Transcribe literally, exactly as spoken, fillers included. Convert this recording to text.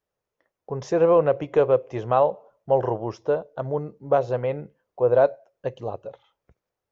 Conserva una pica baptismal molt robusta amb un basament quadrat equilàter.